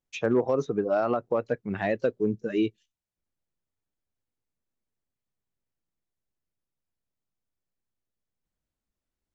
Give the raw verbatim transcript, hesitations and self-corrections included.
مش حلو خالص، وبيضيع لك وقتك من حياتك وانت ايه.